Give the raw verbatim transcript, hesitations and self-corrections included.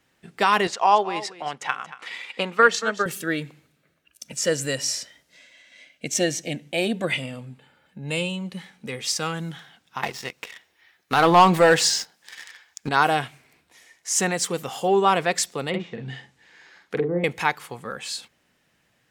God is always on time. In verse number three, it says this. It says, and Abraham named their son Isaac. Not a long verse, not a sentence with a whole lot of explanation, but a very impactful verse.